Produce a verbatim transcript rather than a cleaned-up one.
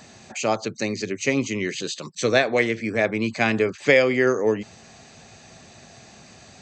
snapshots of things that have changed in your system. So that way, if you have any kind of failure or